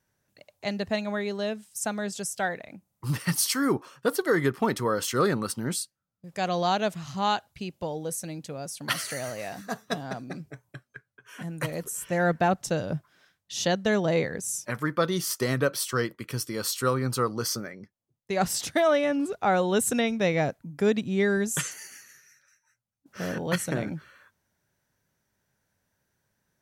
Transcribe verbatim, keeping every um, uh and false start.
And depending on where you live, summer's just starting. That's true. That's a very good point to our Australian listeners. We've got a lot of hot people listening to us from Australia. um, and they're, it's, they're about to shed their layers. Everybody stand up straight because the Australians are listening. The Australians are listening. They got good ears. They're listening.